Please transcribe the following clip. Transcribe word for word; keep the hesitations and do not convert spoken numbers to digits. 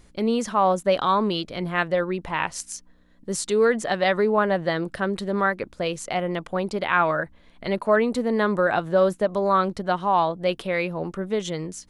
In these halls they all meet and have their repasts. The stewards of every one of them come to the marketplace at an appointed hour, and according to the number of those that belong to the hall they carry home provisions.